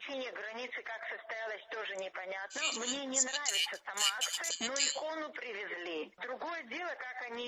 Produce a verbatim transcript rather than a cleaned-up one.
пересечение границы как состоялось, тоже непонятно. Мне не нравится сама акция, но икону привезли. Другое дело, как они